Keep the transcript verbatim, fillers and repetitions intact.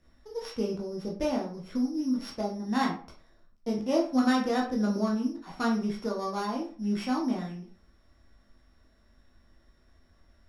In the stable is a bear with whom you must spend the night. And if, when I get up in the morning, I find you still alive, you shall marry me."